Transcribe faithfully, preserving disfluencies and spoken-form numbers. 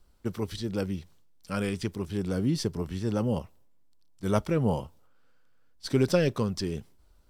de profiter de la vie. En réalité, profiter de la vie, c'est profiter de la mort, de l'après-mort. Parce que le temps est compté.